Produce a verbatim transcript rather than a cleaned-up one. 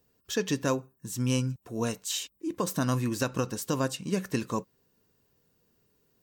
Przeczytał zmień płeć i postanowił zaprotestować jak tylko